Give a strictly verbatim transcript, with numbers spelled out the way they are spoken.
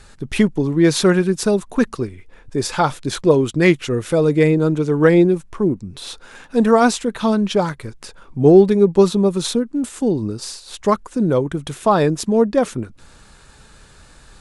The pupil reasserted itself quickly. This half-disclosed nature fell again under the rein of prudence, and her astrakhan jacket, moulding a bosom of a certain fullness, struck the note of defiance more definite.